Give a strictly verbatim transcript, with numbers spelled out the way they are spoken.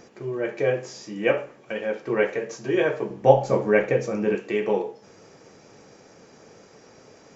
Two rackets. Yep, I have two rackets. Do you have a box of rackets under the table?